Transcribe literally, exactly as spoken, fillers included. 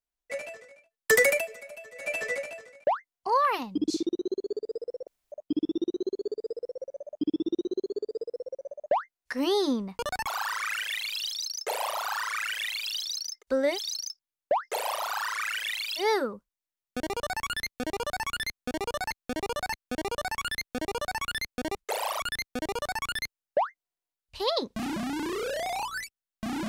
Orange. Green. Blue. Blue. Pink.